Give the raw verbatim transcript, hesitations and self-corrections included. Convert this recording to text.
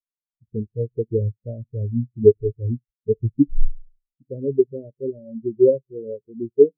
comme ça, cette un service de préparer le petit qui permet de faire appel à un D B A pour le décès.